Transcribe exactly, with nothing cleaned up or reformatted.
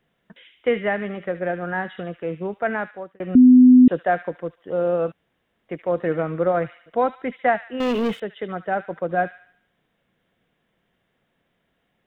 te zamjenika gradonačelnika i župana potrebno isto tako pod, uh, potreban broj potpisa i isto ćemo tako podatke